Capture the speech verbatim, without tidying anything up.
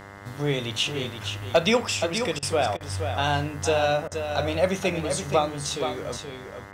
really cheap. Really cheap. Uh, the orchestra was good as well, and uh, I mean everything I mean, was everything run was to. Run a, to a